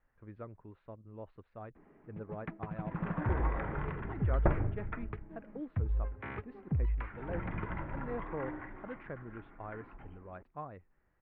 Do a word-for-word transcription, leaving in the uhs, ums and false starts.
of his uncle's sudden loss of sight in the right eye after the fall, I judged that Geoffrey had also suffered from dislocation of the lens and therefore had a tremulous iris in the right eye.